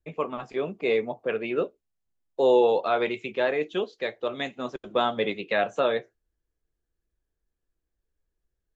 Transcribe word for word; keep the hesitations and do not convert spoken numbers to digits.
información que hemos perdido o a verificar hechos que actualmente no se puedan verificar, ¿sabes?